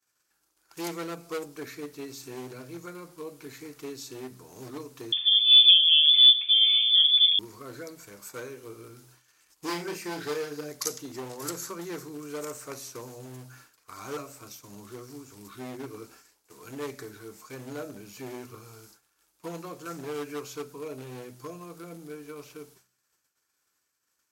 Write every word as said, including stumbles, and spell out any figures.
Arrive à la porte de chez T C, il arrive à la porte de chez T C. Bonjour T C. Ouvrage à me faire faire. Euh... Oui, monsieur, j'ai un cotillon. Le feriez-vous à la façon, à la façon, je vous en jure, donnez que je prenne la mesure. Pendant que la mesure se prenait, pendant que la mesure se